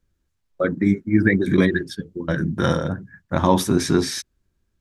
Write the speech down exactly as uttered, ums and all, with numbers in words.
What do you think is related to what the the hostess is?